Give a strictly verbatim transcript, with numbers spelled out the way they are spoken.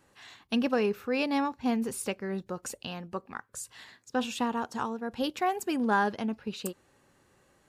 and give away free enamel pins, stickers, books, and bookmarks. Special shout out to all of our patrons. We love and appreciate